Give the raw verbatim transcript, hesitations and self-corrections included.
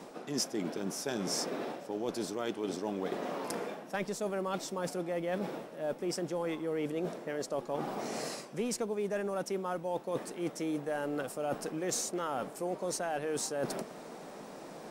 instinct and sense for what is right, what is wrong way. Thank you so very much, Maestro Geger. Uh, please enjoy your evening here in Stockholm. Vi ska gå vidare några timmar bakåt i tiden för att lyssna från Konserthuset